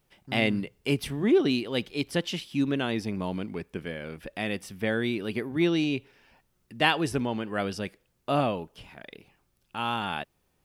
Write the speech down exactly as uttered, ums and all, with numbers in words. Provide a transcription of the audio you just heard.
Mm. And it's really, like, it's such a humanizing moment with the Viv. And it's very, like, it really, that was the moment where I was like, okay, ah,